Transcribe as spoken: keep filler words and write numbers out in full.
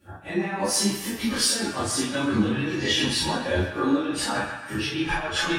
And now, save fifty percent on Sleep Number limited edition smart bed for a limited time for J D Power twenty